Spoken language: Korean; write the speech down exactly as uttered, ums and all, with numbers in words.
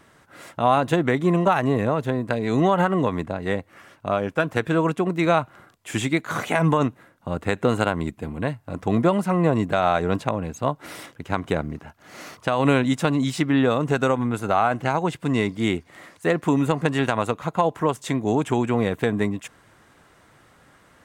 아, 저희 매기는 거 아니에요. 저희 다 응원하는 겁니다. 예. 아, 일단 대표적으로 쫑디가 주식에 크게 한번 어, 됐던 사람이기 때문에 동병상련이다 이런 차원에서 이렇게 함께합니다. 자, 오늘 이천이십일 년 되돌아보면서 나한테 하고 싶은 얘기 셀프 음성 편지를 담아서 카카오 플러스 친구 조우종의 에프엠 댕진